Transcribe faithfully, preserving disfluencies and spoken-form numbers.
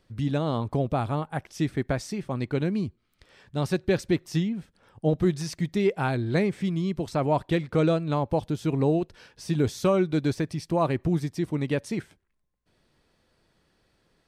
bilan en comparant actifs et passifs en économie. Dans cette perspective, on peut discuter à l'infini pour savoir quelle colonne l'emporte sur l'autre, si le solde de cette histoire est positif ou négatif.